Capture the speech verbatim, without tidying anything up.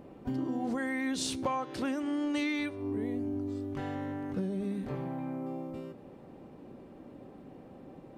The way your sparkling earrings